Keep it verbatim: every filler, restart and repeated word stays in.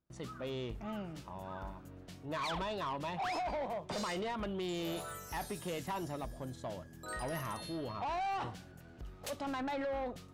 สิบปีอ๋อเหงาไหมเหงาไหมสมัยเนี้ยมันมีแอปพลิเคชันสำหรับคนโสดเอาไว้หาคู่ครับโอ้ทำไมไม่รู้